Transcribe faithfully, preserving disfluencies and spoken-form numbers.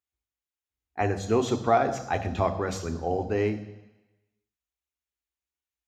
And it's no surprise, I can talk wrestling all day,